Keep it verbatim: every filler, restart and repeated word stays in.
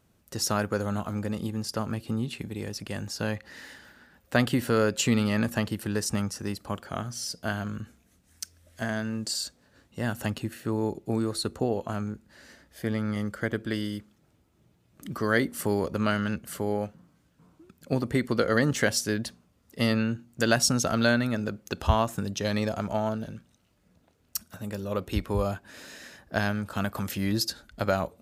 decide whether or not I'm going to even start making YouTube videos again. So thank you for tuning in, and thank you for listening to these podcasts. Um, and yeah, thank you for all your support. I'm feeling incredibly grateful at the moment for all the people that are interested in the lessons that I'm learning and the, the path and the journey that I'm on. And I think a lot of people are um, kind of confused about